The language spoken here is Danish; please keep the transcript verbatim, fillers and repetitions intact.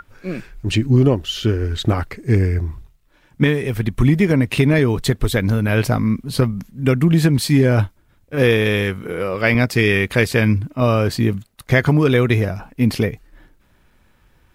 mm. man sige, udenomssnak. Øh. Men fordi politikerne kender jo tæt på sandheden alle sammen, så når du ligesom siger, øh, ringer til Christian og siger, kan jeg komme ud og lave det her indslag?